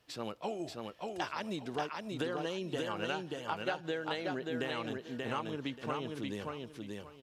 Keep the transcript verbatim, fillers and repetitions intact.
Someone, oh, someone, oh, I need to write I need their to write name down, their and, name I, down I've and got I, their name got written, their down, name written down, and, and I'm going to be praying for them.